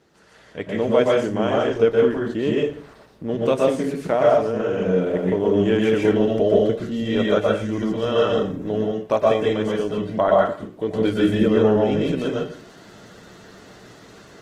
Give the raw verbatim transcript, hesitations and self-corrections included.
É que não vai subir mais, até porque não está simplificado, né? A economia já chegou num ponto que a taxa de juros não está tendo mais tanto impacto quanto deveria normalmente, né?